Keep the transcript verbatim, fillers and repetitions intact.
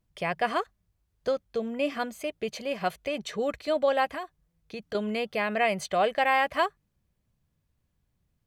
क्या कहा? तो तुमने हमसे पिछले हफ्ते झूठ क्यों बोला था कि तुमने कैमरा इंस्टॉल कराया था?